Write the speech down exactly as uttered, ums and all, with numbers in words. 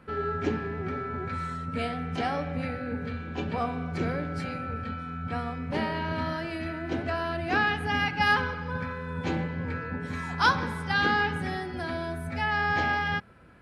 Can't help you, won't hurt you, compel you. Got yours, I got mine. All the stars in the sky.